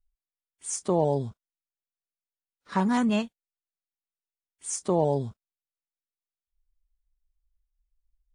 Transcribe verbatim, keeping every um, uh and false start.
stall 강하네 stall